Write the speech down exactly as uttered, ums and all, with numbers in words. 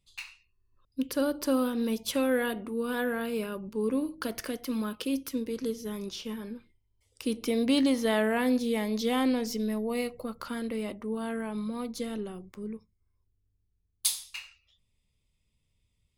Mtoto amechora duara ya buluu katikati mwa kiti mbili za njano. Kiti mbili za rangi ya njano zimewekwa kando ya duara moja la buluu.